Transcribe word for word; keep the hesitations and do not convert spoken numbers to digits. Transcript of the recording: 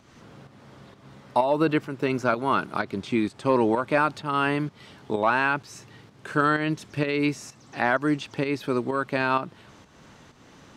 all the different things I want. I can choose total workout time, laps, current pace, average pace for the workout,